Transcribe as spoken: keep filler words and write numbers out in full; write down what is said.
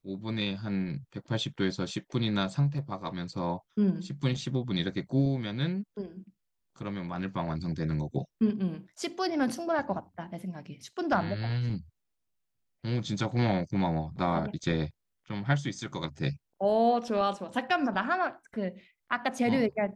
오븐에 한 백팔십 도에서 십 분이나 상태 봐가면서 응, 십 분, 십오 분 이렇게 구우면은 응, 그러면 마늘빵 완성되는 거고. 응, 응. 십 분이면 충분할 것 같다, 내 생각에. 십 분도 안 될 것 같아. 음, 오, 진짜 고마워, 고마워. 나 이제 좀 할 수 있을 것 같아. 어, 좋아, 좋아. 잠깐만, 나 하나, 그, 아까 재료 어, 얘기할